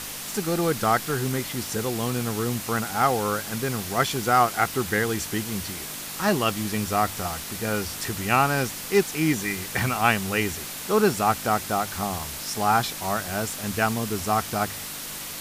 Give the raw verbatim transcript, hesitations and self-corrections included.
To go to a doctor who makes you sit alone in a room for an hour and then rushes out after barely speaking to you. I love using ZocDoc because, to be honest, it's easy and I am lazy. Go to ZocDoc dot com slash R S and download the ZocDoc